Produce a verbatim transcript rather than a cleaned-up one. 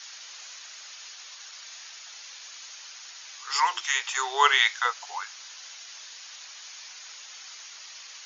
жуткие теории какой